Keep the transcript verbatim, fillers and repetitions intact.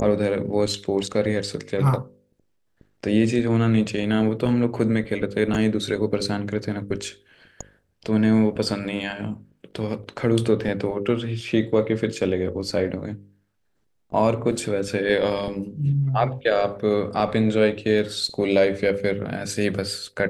और उधर वो स्पोर्ट्स का रिहर्सल चलता। हाँ। तो ये चीज़ होना नहीं चाहिए ना, वो तो हम लोग खुद में खेल रहे थे ना, ही दूसरे को परेशान करते ना कुछ। तो उन्हें वो पसंद नहीं आया। तो खड़ूस तो थे, तो वो तो ठीक हुआ कि फिर चले गए, वो साइड हो गए। और कुछ वैसे अम, आप हम्म। क्या आप आप एंजॉय किए स्कूल लाइफ, या फिर ऐसे ही बस कट